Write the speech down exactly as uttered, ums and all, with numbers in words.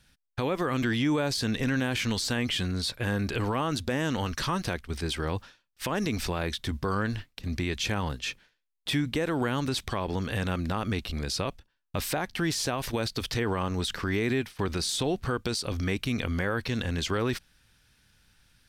However, under U S and international sanctions and Iran's ban on contact with Israel, finding flags to burn can be a challenge. To get around this problem, and I'm not making this up, a factory southwest of Tehran was created for the sole purpose of making American and Israeli